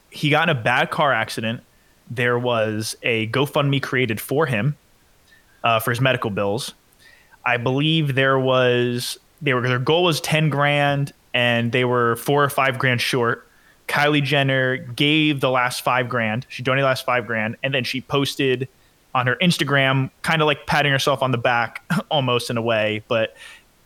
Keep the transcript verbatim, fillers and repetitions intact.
he got in a bad car accident. There was a GoFundMe created for him uh, for his medical bills. I believe there was they were their goal was ten grand and they were four or five grand short. Kylie Jenner gave the last five grand. She donated the last five grand, and then she posted on her Instagram, kind of like patting herself on the back, almost in a way, but